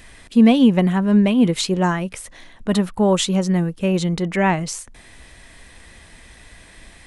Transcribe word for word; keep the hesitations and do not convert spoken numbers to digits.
He may even have a maid if she likes, but of course she has no occasion to dress.